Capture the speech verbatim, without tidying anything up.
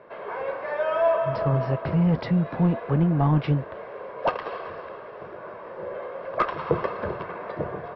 until there's a clear two-point winning margin.